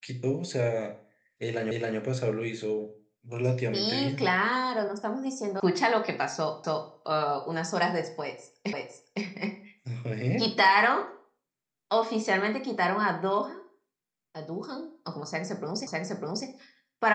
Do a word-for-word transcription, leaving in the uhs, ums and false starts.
Quito, o sea, el año, el año pasado lo hizo relativamente Sí, bien. claro, no estamos diciendo, escucha lo que pasó so- uh, unas horas después. Pues, ¿Eh? quitaron, oficialmente quitaron a Doha, a Duhan, o como sea que se pronuncie, sea que se pronuncie, para